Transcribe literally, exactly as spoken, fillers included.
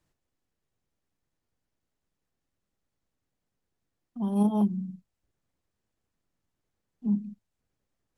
Ồ. Ừ.